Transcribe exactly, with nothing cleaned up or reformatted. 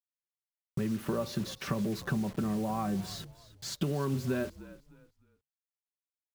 Maybe for us, it's troubles come up in our lives, storms that